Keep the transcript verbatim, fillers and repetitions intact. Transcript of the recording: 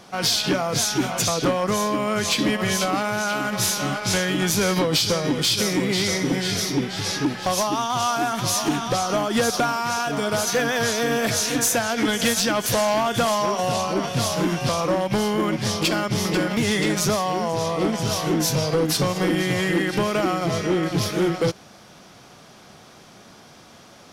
اشک از تدارک میبینن نیزه و شمشیر آقا برای بدرقه سرمگه جفا دار برامون کم میذار سر تو میبرن